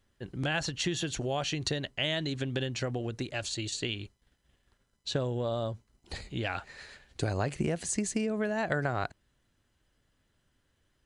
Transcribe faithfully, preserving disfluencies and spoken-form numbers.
Massachusetts, Washington, and even been in trouble with the F C C. So, uh, yeah. Do I like the F C C over that or not?